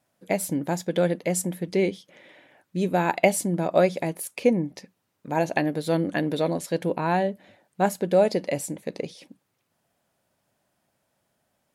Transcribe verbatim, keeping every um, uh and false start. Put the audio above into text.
Essen. Was bedeutet Essen für dich? Wie war Essen bei euch als Kind? War das eine beson- ein besonderes Ritual? Was bedeutet Essen für dich?